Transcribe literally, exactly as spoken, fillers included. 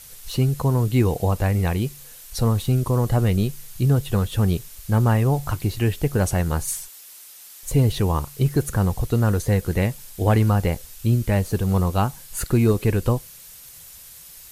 信仰の義をお与えになり、その信仰のために命の書に名前を書き記してくださいます。聖書はいくつかの異なる聖句で終わりまで忍耐する者が救いを受けると